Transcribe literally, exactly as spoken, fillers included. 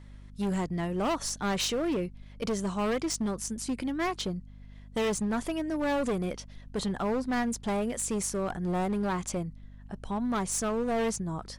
You had no loss, I assure you. It is the horridest nonsense you can imagine. There is nothing in the world in it but an old man's playing at seesaw and learning Latin. Upon my soul there is not.